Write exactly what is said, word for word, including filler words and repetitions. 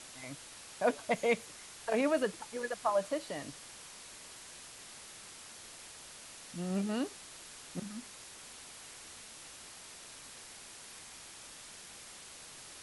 Okay. So he was a he was a politician. Mhm. Mhm.